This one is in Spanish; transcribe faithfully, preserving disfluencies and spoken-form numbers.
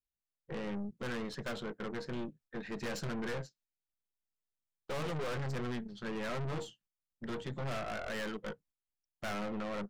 eh, bueno, en ese caso creo que es el, el G T A San Andreas, todos los jugadores hacían lo mismo, o sea, llegaban dos, dos chicos allá al lugar, cada una hora.